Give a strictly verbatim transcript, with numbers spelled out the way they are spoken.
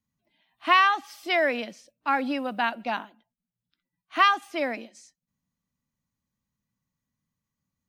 How serious are you about God? How serious?